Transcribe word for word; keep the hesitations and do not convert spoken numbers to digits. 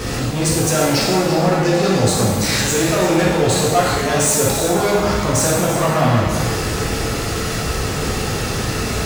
Ми спеціальної школи номер дев'яносто. Завітали не просто так, а з святковою концертною програмою.